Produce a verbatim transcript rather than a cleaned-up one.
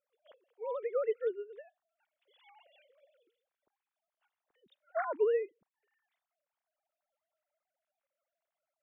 Oh, let me go any further than that. It's probably